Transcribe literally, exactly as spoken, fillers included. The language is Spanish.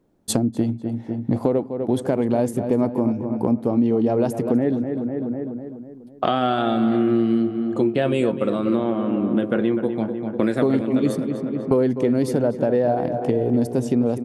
Santi, mejor busca arreglar este tema con, con tu amigo. ¿Ya hablaste con él? Ah, ¿con qué amigo? Perdón, no, me perdí un poco con esa Con el, que no pregunta. hizo, con el que no hizo la tarea, que no está haciendo las